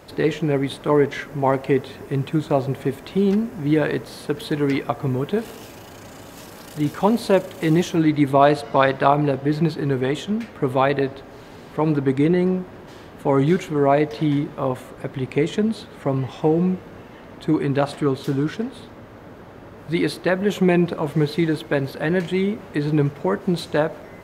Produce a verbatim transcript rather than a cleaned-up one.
Stationary storage market in two thousand fifteen via its subsidiary Accomotive. The concept, initially devised by Daimler Business Innovation, provided from the beginning for a huge variety of applications, from home to industrial solutions. The establishment of Mercedes-Benz Energy is an important step